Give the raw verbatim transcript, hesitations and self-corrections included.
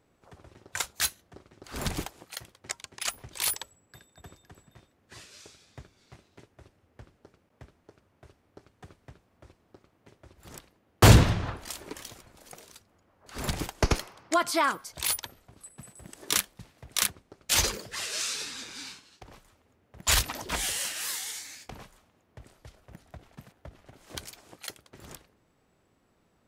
Watch out!